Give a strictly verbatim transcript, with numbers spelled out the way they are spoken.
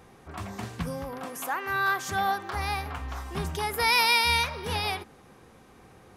Gusana shod me nirkezen yer